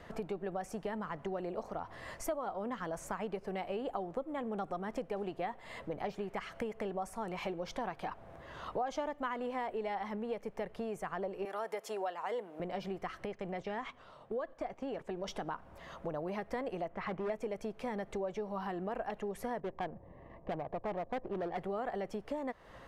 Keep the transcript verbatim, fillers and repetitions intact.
الدبلوماسية مع الدول الأخرى سواء على الصعيد الثنائي أو ضمن المنظمات الدولية من أجل تحقيق المصالح المشتركة. وأشارت معاليها إلى أهمية التركيز على الإرادة والعلم من أجل تحقيق النجاح والتأثير في المجتمع، منوهة إلى التحديات التي كانت تواجهها المرأة سابقا، كما تطرقت إلى الأدوار التي كانت